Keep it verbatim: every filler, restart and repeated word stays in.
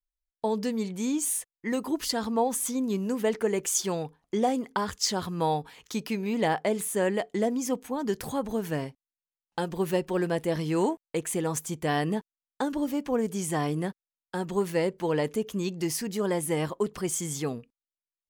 En deux mille dix, le groupe Charmant signe une nouvelle collection, Line Art Charmant, qui cumule à elle seule la mise au point de trois brevets. Un brevet pour le matériau, Excellence Titane, un brevet pour le design, un brevet pour la technique de soudure laser haute précision.